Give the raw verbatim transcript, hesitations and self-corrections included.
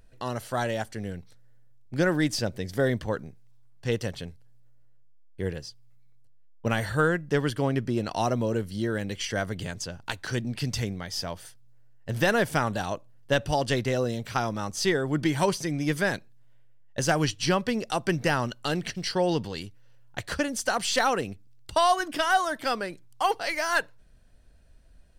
on a Friday afternoon. I'm going to read something. It's very important. Pay attention. Here it is. When I heard there was going to be an automotive year-end extravaganza, I couldn't contain myself. And then I found out that Paul J. Daly and Kyle Mountsier would be hosting the event. As I was jumping up and down uncontrollably, I couldn't stop shouting, Paul and Kyle are coming! Oh my God!